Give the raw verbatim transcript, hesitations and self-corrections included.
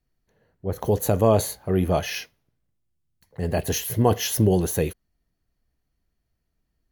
what's called Tzavas Harivash. And that's a much smaller sefer.